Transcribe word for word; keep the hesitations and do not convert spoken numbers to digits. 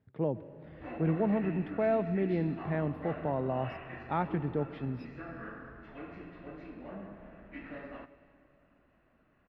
club. With a one hundred and twelve million pound football loss after deductions